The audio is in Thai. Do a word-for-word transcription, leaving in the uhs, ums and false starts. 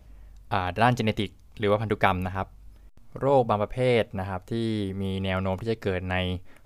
ด้านเจเนติกหรือว่าพันธุกรรมนะครับโรคบางประเภทนะครับที่มีแนวโน้มที่จะเกิดใน